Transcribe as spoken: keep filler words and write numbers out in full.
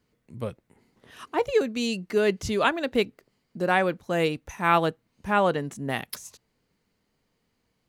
But I think it would be good to. I'm going to pick that I would play Palad- Paladins next.